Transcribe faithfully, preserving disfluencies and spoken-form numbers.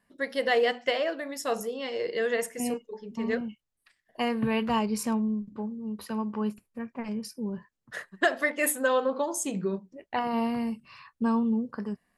Porque daí até eu dormir sozinha, eu eu já esqueci um pouco, entendeu? É, é verdade, isso é um bom, isso é uma boa estratégia sua. Porque senão eu não consigo. É, não, nunca deu.